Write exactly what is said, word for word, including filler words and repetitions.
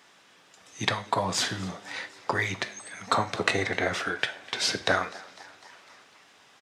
You don't go through great and complicated effort to sit down.